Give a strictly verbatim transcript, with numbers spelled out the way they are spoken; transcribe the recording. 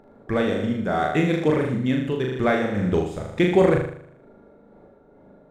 Playa Linda, en el corregimiento de Playa Mendoza, que corresponde